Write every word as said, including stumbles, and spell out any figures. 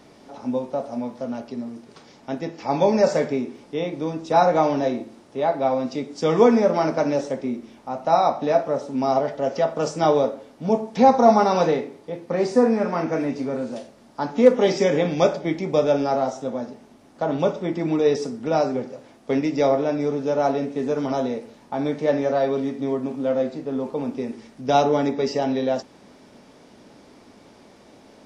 थांबवता थांबवता नाकी नव्हते आणि ते थांबवण्यासाठी एक दोन चार गाव नाही, त्या गावांची एक चळवळ निर्माण करण्यासाठी आता आपल्या महाराष्ट्राच्या प्रश्नावर मोठ्या प्रमाणामध्ये एक प्रेशर निर्माण करण्याची गरज आहे आणि ते प्रेशर हे मतपेटी बदलणारं असलं पाहिजे. कारण मतपेटीमुळे हे सगळं आज घडतं. पंडित जवाहरलाल नेहरू जर आले ते जर म्हणाले अमेठी आणि रायबरेलीत निवडणूक लढायची तर लोक म्हणतील दारू आणि पैसे आणलेले असतात.